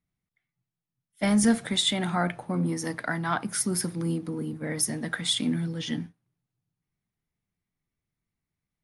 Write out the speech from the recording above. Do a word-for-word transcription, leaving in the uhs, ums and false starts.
Fans of Christian hardcore music are not exclusively believers in the Christian religion.